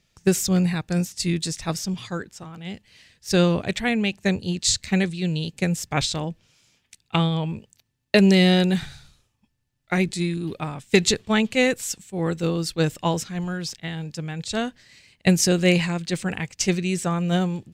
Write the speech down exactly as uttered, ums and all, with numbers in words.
This one happens to just have some hearts on it. So I try and make them each kind of unique and special. Um, and then I do uh, fidget blankets for those with Alzheimer's and dementia. And so they have different activities on them